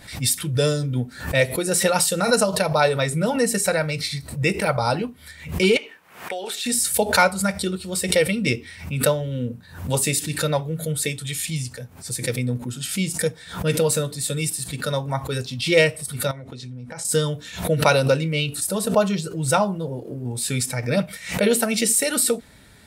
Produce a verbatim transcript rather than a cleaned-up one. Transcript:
estudando, é, coisas relacionadas ao trabalho, mas não necessariamente de, de trabalho, e posts focados naquilo que você quer vender. Então, você explicando algum conceito de física, se você quer vender um curso de física, ou então você é nutricionista explicando alguma coisa de dieta, explicando alguma coisa de alimentação, comparando alimentos. Então, você pode usar o, o seu Instagram para justamente ser o seu